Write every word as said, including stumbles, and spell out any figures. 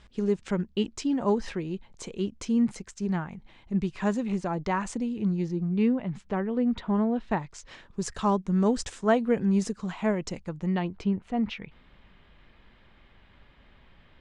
He lived from eighteen oh three to eighteen sixty-nine, and because of his audacity in using new and startling tonal effects, was called the most flagrant musical heretic of the nineteenth century.